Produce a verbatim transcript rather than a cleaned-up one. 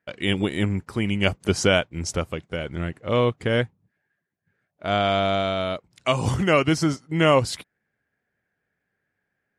in in cleaning up the set and stuff like that. And they're like, oh, okay. Uh, oh, no, this is, no.